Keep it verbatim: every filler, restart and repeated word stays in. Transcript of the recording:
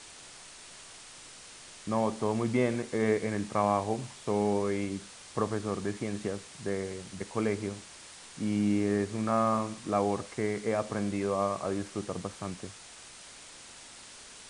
No, todo muy bien eh, en el trabajo. Soy profesor de ciencias de, de colegio y es una labor que he aprendido a, a disfrutar bastante.